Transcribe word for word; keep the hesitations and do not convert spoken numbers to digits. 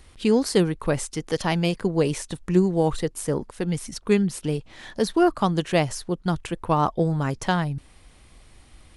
He also requested that I make a waist of blue-watered silk for Missus Grimsley, as work on the dress would not require all my time.